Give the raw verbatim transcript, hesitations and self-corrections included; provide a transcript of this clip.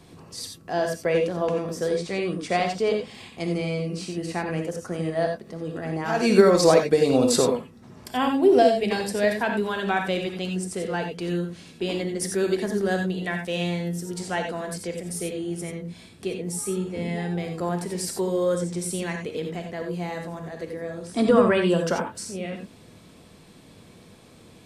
uh, sprayed the whole room with silly string. We trashed it, and then she was trying to make us clean it up, but then we ran out. How do you girls like being on tour? Um, we love being on tour. It's probably one of our favorite things to like do, being in this group, because we love meeting our fans. We just like going to different cities and getting to see them, and going to the schools and just seeing like the impact that we have on other girls. And doing radio drops. Yeah.